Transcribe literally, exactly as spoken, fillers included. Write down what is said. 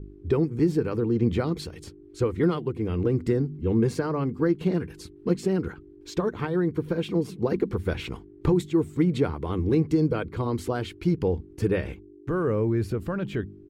don't visit other leading job sites. So if you're not looking on LinkedIn, you'll miss out on great candidates like Sandra. Start hiring professionals like a professional. Post your free job on linkedin dot com slash people today. Burrow is a furniture...